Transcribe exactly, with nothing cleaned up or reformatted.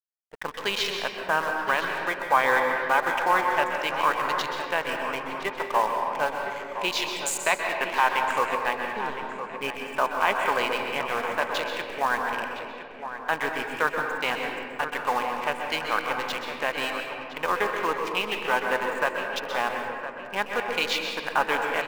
The completion of some R E M S-required laboratory testing or imaging study may be difficult because patients suspected of having COVID nineteen may be self-isolating and or subject to quarantine. Under these circumstances, undergoing testing or imaging studies in order to obtain a drug that is subject to R E M S can put patients and others at